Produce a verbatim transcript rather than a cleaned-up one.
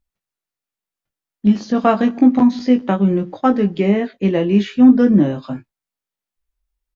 Il sera récompensé par une croix de guerre et la Légion d'honneur.